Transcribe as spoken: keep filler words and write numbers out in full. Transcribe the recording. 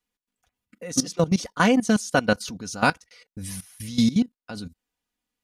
Es ist noch nicht ein Satz dann dazu gesagt, wie, also